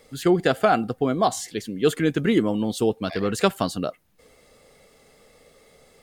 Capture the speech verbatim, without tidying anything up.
Jag ska åka till affären och ta på mig en mask. Liksom. Jag skulle inte bry mig om någon sa åt mig att jag behövde skaffa en sån där.